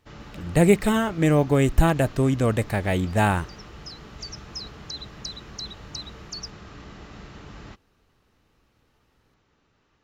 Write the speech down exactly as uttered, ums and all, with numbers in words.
Ndagĩka mĩrongo ĩtandatũ ithondekaga ithaa.